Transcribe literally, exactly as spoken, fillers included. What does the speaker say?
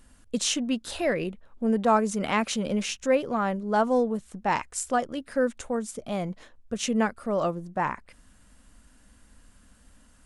It should be carried when the dog is in action in a straight line level with the back, slightly curved towards the end, but should not curl over the back.